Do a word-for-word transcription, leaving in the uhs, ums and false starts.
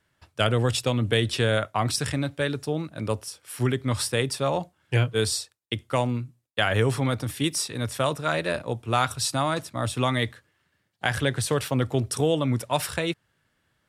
Daardoor word je dan een beetje angstig in het peloton. En dat voel ik nog steeds wel. Ja. Dus ik kan ja, heel veel met een fiets in het veld rijden op lage snelheid. Maar zolang ik eigenlijk een soort van de controle moet afgeven...